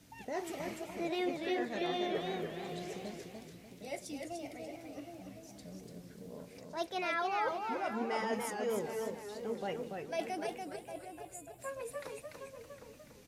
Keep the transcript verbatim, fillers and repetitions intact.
That's it. Yes, you can't right now. It's totally cool. Like an owl? You have mad skills. Don't bite, bite. Like a, like a, like a, like a,